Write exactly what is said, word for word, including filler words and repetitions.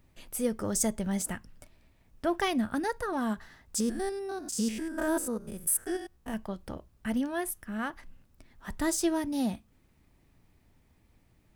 強くおっしゃってました。同会のあなたは自分の自負画像で作ったことありますか？私はね、